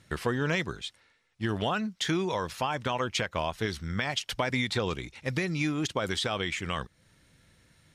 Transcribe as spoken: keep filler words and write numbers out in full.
for your neighbors. Your one, two, or five dollar checkoff is matched by the utility and then used by the Salvation Army.